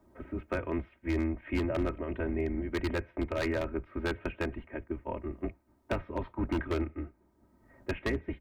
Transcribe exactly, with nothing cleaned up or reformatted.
Das ist bei uns wie in vielen anderen Unternehmen über die letzten drei Jahre zur Selbstverständlichkeit geworden. Und das aus guten Gründen. Da stellt sich